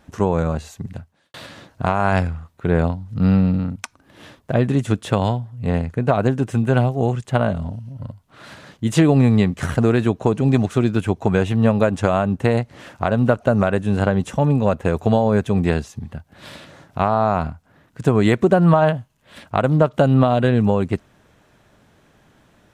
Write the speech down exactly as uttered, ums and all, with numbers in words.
부러워요 하셨습니다. 아유, 그래요. 음, 딸들이 좋죠. 예. 근데 아들도 든든하고 그렇잖아요. 어. 이칠공육 님, 노래 좋고, 쫑디 목소리도 좋고, 몇십 년간 저한테 아름답단 말해준 사람이 처음인 것 같아요. 고마워요, 쫑디 하셨습니다. 아, 그쵸, 뭐, 예쁘단 말, 아름답단 말을 뭐, 이렇게